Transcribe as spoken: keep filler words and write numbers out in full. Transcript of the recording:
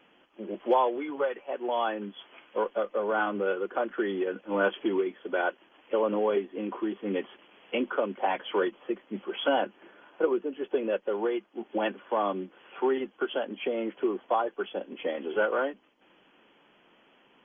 while we read headlines or, uh, around the, the country in the last few weeks about Illinois increasing its income tax rate sixty percent, it was interesting that the rate went from three percent and change to five percent and change. Is that right?